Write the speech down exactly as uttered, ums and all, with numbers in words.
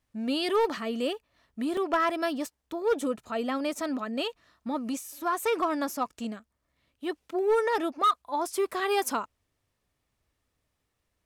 मेरो भाइले मेरो बारेमा यस्तो झुट फैलाउनेछन् भन्ने म विश्वासै गर्न सक्तिनँ। यो पूर्ण रूपमा अस्वीकार्य छ।